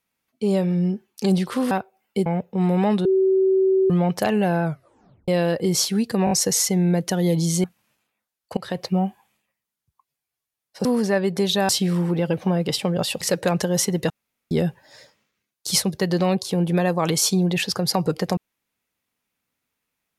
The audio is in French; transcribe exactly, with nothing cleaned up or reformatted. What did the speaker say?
Et, euh, et du coup, et au moment de mental, euh, et, euh, et si oui, comment ça s'est matérialisé concrètement? Vous avez déjà, si vous voulez répondre à la question, bien sûr, ça peut intéresser des personnes qui, euh, qui sont peut-être dedans, qui ont du mal à voir les signes ou des choses comme ça, on peut peut-être en